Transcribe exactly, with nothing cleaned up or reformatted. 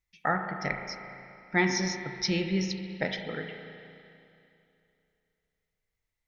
Architect Francis Octavius Betchford.